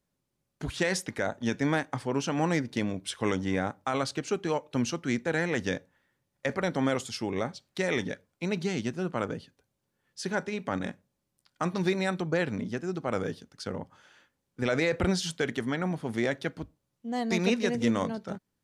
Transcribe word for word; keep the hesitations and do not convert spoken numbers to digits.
που χαίστηκα γιατί με αφορούσε μόνο η δική μου ψυχολογία, αλλά σκέψου ότι το μισό Twitter έλεγε, έπαιρνε το μέρος της Σούλας και έλεγε είναι γκέι, γιατί δεν το παραδέχεται. Σιγά τι είπανε, αν τον δίνει, αν τον παίρνει, γιατί δεν το παραδέχεται, ξέρω. Δηλαδή έπαιρνε εσωτερικευμένη ομοφοβία και από ναι, ναι, την ίδια την κοινότητα. κοινότητα.